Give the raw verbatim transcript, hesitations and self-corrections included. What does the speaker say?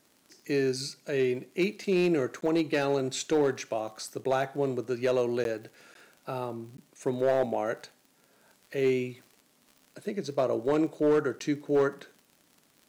is an eighteen or twenty gallon storage box, the black one with the yellow lid, um, from Walmart. A, I think it's about a one quart or two quart